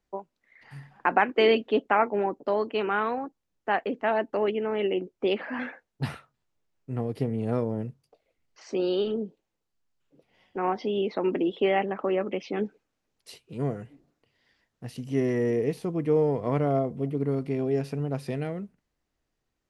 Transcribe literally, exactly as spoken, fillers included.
Aparte de que estaba como todo quemado, ta- estaba todo lleno de lentejas. No, qué miedo, weón. Sí, no, sí, son brígidas las ollas a presión. Sí, weón. Así que eso, pues yo ahora, pues yo creo que voy a hacerme la cena, weón.